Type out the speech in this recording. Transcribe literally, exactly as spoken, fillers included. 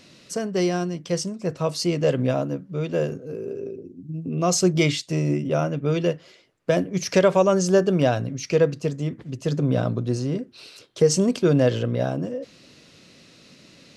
Sen de yani kesinlikle tavsiye ederim yani böyle e, nasıl geçti yani böyle ben üç kere falan izledim yani üç kere bitirdiğim bitirdim yani bu diziyi kesinlikle öneririm yani.